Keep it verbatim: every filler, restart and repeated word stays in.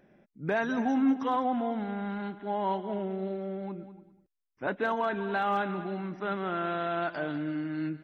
بل هم قوم طاغون فتول عنهم فما أنت